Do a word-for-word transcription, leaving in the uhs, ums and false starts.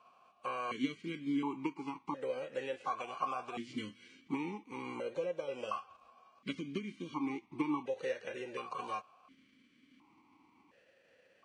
yow fi nga di yow dëkk sax Padoa dañ leen fàggal ñu xam naa dina ci ñëw mais globalement dafa bëri foo xam ne Benno Bokk Yaakaar yéen dañ ko ñaar